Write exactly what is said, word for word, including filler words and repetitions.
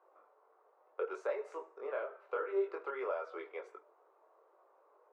But the Saints, you know, thirty-eight to three last week against the